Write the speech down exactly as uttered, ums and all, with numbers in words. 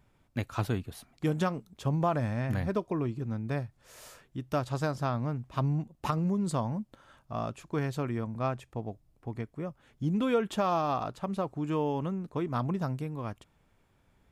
네, 가서 이겼습니다. 연장 전반에 네. 헤더골로 이겼는데 이따 자세한 사항은 박, 박문성 축구 해설위원과 짚어보겠고요. 인도 열차 참사 구조는 거의 마무리 단계인 것 같죠?